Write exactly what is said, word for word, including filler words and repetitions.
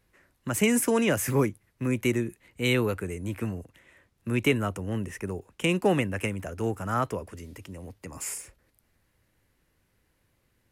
まあ戦争にはすごい向いてる栄養学で肉も向いてるなと思うんですけど、健康面だけで見たらどうかなとは個人的に思ってます。